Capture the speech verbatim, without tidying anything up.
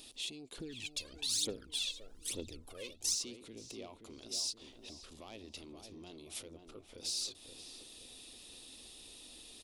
She encouraged him to search for the great secret of the alchemists and provided him with money for the purpose.